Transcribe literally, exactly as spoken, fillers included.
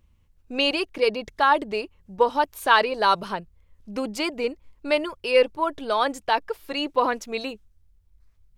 ਮੇਰੇ credit card ਦੇ ਬਹੁਤ ਸਾਰੇ ਲਾਭ ਹਨ। ਦੂਜੇ ਦਿਨ ਮੈਨੂੰ ਏਅਰਪੋਰਟ ਲੌਂਜ ਤੱਕ ਫ੍ਰੀ ਪਹੁੰਚ ਮਿਲੀ।